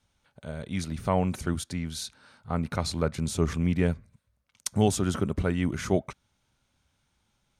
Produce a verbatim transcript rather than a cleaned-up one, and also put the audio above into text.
uh, easily found through Steve's and Newcastle Legends social media. I'm also just going to play you a short